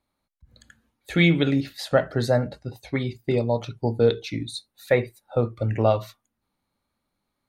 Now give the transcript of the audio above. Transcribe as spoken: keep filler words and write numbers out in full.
Three reliefs represent the three theological virtues: faith, hope, and love.